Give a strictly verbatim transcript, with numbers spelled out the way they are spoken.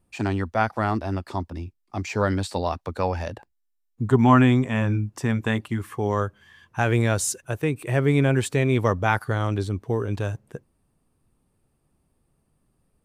on your background and the company. I'm sure I missed a lot, but go ahead. Good morning. And Tim, thank you for having us. I think having an understanding of our background is important to,